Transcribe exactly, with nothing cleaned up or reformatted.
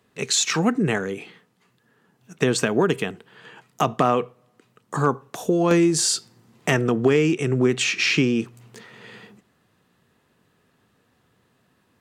extraordinary, there's that word again, about her poise and the way in which she